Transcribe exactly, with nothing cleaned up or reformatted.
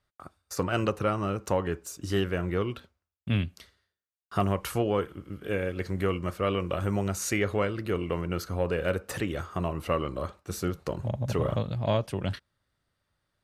som enda tränare tagit J V M-guld. Mm. Han har två eh, liksom guld med Frölunda. Hur många C H L-guld, om vi nu ska ha det? Är det tre han har med Frölunda dessutom, ja, tror jag. Ja, jag tror det.